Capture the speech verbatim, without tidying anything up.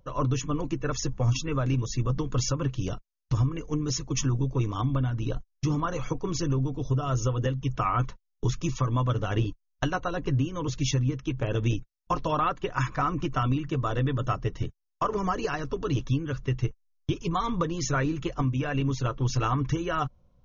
और दुश्मनों की तरफ से पहुंचने वाली मुसीबतों पर सब्र किया तो हमने उनमें से कुछ लोगों को इमाम बना दिया जो हमारे हुक्म से लोगों को खुदा अज़्ज़ा वजल की ताअत, उसकी फर्माबरदारी, अल्लाह ताला के दीन और उसकी शरीयत की पैरवी और तौरात के अहकाम की तामील के बारे में बताते थे और वो हमारी आयतों पर यकीन रखते थे। ये इमाम बनी इसराइल के अंबिया अलैहिमुस्सलातु वस्सलाम थे या